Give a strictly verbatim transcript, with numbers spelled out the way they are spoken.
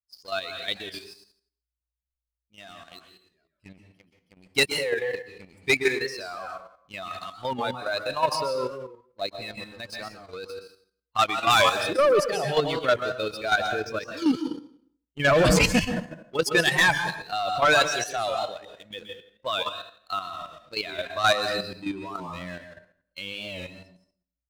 It's like I just, you know, I, can, can, can we get there? Can we figure this out? You know, I'm holding my breath. And also, like him, the next guy on the list, Javi Baez. You're always kind of holding your breath with those guys. So it's like, you know, what's, what's going to happen? Uh, part of that's their style of play, admit it. But, uh, but yeah, Baez is a new on there. And